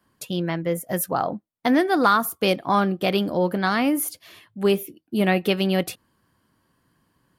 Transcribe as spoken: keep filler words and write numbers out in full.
team members as well. And then the last bit on getting organized with, you know, giving your team